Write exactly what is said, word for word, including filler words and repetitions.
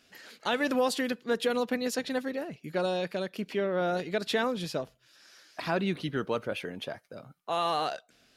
I read the Wall Street Journal opinion section every day. You gotta gotta keep your uh, you gotta challenge yourself. How do you keep your blood pressure in check, though? Uh,